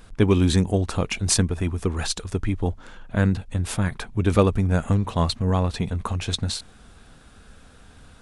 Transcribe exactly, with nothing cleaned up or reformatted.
They were losing all touch and sympathy with the rest of the people, and, in fact, were developing their own class morality and consciousness.